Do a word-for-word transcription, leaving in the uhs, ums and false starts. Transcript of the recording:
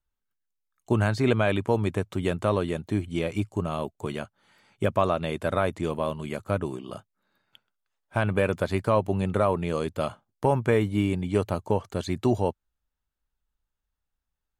Kun hän silmäili pommitettujen talojen tyhjiä ikkuna-aukkoja ja palaneita raitiovaunuja kaduilla, hän vertasi kaupungin raunioita Pompeijiin, jota kohtasi tuho